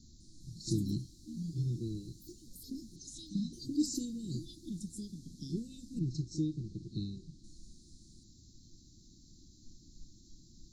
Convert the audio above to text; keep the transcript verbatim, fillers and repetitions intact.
普通に。なので、複数はどういう風に着想を得たのかとか、